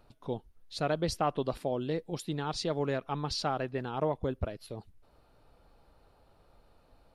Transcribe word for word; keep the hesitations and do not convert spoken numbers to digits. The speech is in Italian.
Ecco, sarebbe stato da folle ostinarsi a voler ammassare denaro a quel prezzo.